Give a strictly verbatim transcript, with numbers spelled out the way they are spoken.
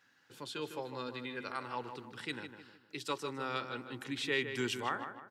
van Silvan, uh, die hij net aanhaalde te beginnen. Is dat een, uh, een, een cliché dus waar?